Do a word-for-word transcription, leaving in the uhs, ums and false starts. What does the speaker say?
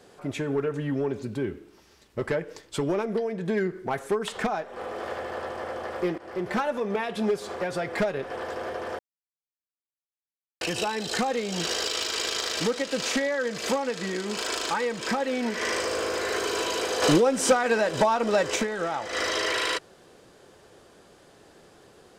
rocking chair, whatever you want it to do. Okay, so what I'm going to do, my first cut, and, and kind of imagine this as I cut it, is I'm cutting, look at the chair in front of you, I am cutting one side of that bottom of that chair out.